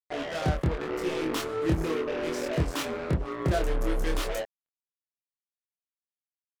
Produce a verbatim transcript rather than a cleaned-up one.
Die for the team, you know it's easy. Tell the Rivers.